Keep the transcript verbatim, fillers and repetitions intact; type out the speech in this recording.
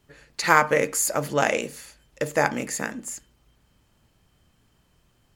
topics of life, if that makes sense.